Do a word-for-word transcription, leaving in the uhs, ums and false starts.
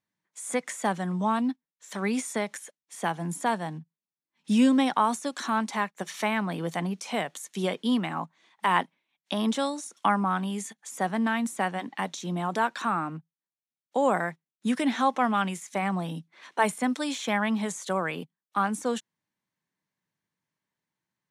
six seven one, three six seven seven. You may also contact the family with any tips via email at angels armanis seven nine seven at gmail dot com, or you can help Armani's family by simply sharing his story on social